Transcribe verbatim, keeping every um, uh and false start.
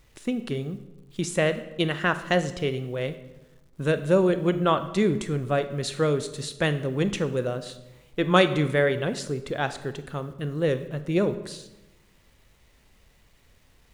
Thinking, he said, in a half-hesitating way, that though it would not do to invite Miss Rose to spend the winter with us, it might do very nicely to ask her to come and live at the Oaks.